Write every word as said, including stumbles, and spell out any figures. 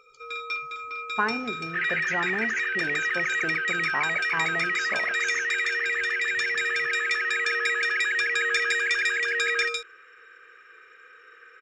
Finally, the drummer's place was taken by Alan Source.